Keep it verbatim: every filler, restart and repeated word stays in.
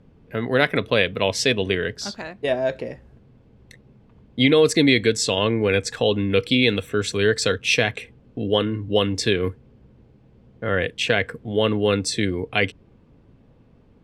Um, we're not going to play it, but I'll say the lyrics. Okay. Yeah, okay. You know it's going to be a good song when it's called Nookie and the first lyrics are check one one two. All right, check one one two. I